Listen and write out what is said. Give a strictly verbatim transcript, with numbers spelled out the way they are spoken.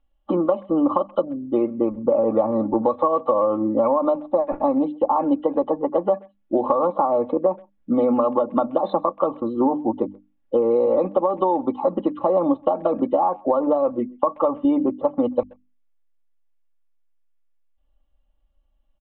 ممكن بس نخطط ب... ب... ب... يعني ببساطة. يعني هو مثلا أنا نفسي أعمل كذا كذا كذا وخلاص على كده. م- ما ب- ما أبدأش أفكر في الظروف وكده. إيه، أنت برضه بتحب تتخيل المستقبل بتاعك ولا بتفكر فيه بتخاف من التفكير؟